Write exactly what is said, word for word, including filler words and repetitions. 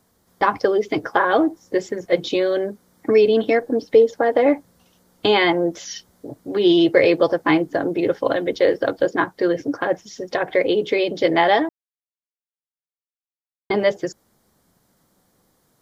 Noctilucent Clouds. This is a June reading here from Space Weather. And we were able to find some beautiful images of those noctilucent clouds. This is Doctor Adrian Janetta. And this is